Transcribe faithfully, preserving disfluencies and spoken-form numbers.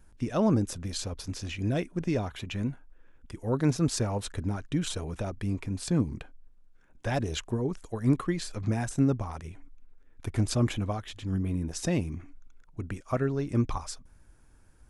The elements of these substances unite with the oxygen. The organs themselves could not do so without being consumed. That is, growth or increase of mass in the body, the consumption of oxygen remaining the same, would be utterly impossible.